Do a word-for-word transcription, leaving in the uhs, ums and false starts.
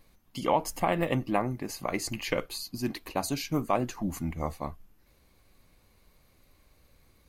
Die Ortsteile entlang des Weißen Tschöps sind klassische Waldhufendörfer.